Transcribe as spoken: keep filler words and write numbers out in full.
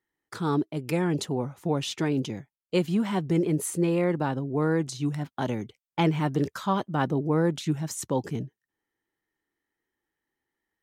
become a guarantor for a stranger. If you have been ensnared by the words you have uttered and have been caught by the words you have spoken,